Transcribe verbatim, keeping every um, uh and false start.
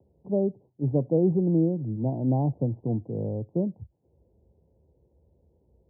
streek. Dus op deze manier, die na, naast hem stond uh, Trump.